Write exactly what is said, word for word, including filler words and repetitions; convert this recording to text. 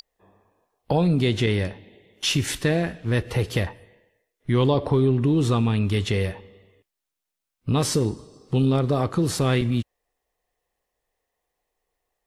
On geceye, çifte ve teke, yola koyulduğu zaman geceye. Nasıl bunlarda akıl sahibi